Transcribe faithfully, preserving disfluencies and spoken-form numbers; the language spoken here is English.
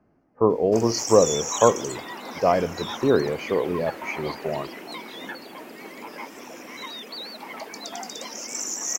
Her oldest brother, Hartley, died of diphtheria shortly after she was born.